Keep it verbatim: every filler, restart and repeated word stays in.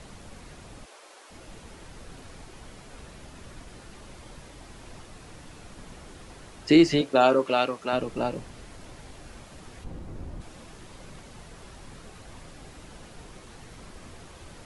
Sí, sí, claro, claro, claro, claro.